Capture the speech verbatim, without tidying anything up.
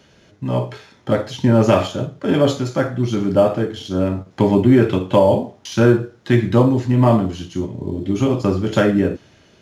No, praktycznie na zawsze, ponieważ to jest tak duży wydatek, że powoduje to to, że tych domów nie mamy w życiu dużo, zazwyczaj jeden.